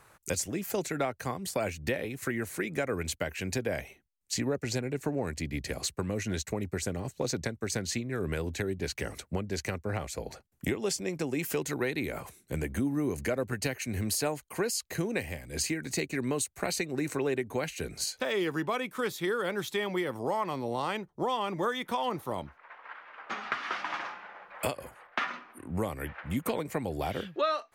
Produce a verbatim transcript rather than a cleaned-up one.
That's leaf-filter.com slash day for your free gutter inspection today. See representative for warranty details. Promotion is twenty percent off plus a ten percent senior or military discount. One discount per household. You're listening to Leaf Filter Radio, and the guru of gutter protection himself, Chris Counihan, is here to take your most pressing leaf-related questions. Hey, everybody. Chris here. I understand we have Ron on the line. Ron, where are you calling from? Uh-oh. Ron, are you calling from a ladder? Well,